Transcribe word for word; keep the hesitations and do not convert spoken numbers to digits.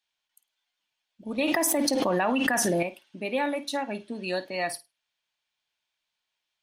Gure ikastetxeko lau ikasleek bere aletxoa gehitu diote azpimarratu du.